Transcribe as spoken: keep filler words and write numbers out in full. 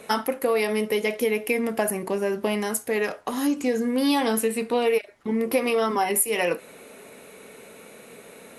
Ah, porque obviamente ella quiere que me pasen cosas buenas, pero, ay, Dios mío, no sé si podría mm, que mi mamá hiciera lo